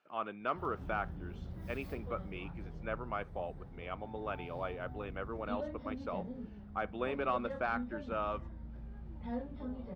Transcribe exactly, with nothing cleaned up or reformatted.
on a number of factors, anything but me, because it's never my fault with me. I'm a millennial. I, I blame everyone else but myself. I blame it on the factors of